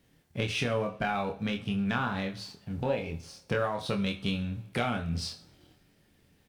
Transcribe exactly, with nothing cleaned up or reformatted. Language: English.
a show about making knives and blades. They're also making guns.